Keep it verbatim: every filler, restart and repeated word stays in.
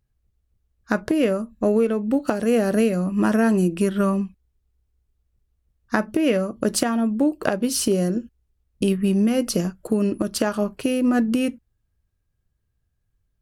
Apio owilo buk aryo aryo ma rangigi rom. Apio ocano buk abicel i wi meja kun ocako ki madit.